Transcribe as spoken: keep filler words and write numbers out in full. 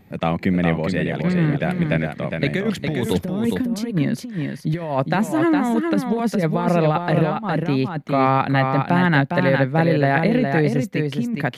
Tämä on kymmeniä vuosia jälkeen, mm, mitä, mm, mitä nyt on. Eikö yksi puutu? puutu. Joo, tässähän on ollut tässä vuosien varrella dramatiikkaa näiden päänäyttelijöiden välillä ja erityisesti Kim